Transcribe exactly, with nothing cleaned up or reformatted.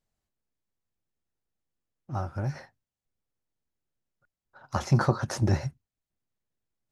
아, 그래? 아닌 것 같은데.